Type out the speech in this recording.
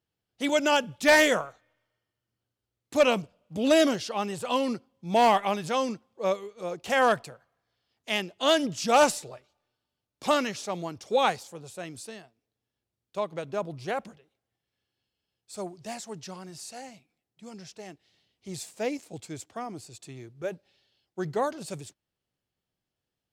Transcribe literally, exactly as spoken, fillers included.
He would not dare put a blemish on his own mark, on his own uh, uh, character, and unjustly punish someone twice for the same sin. Talk about double jeopardy. So that's what John is saying. Do you understand? He's faithful to his promises to you, but regardless of his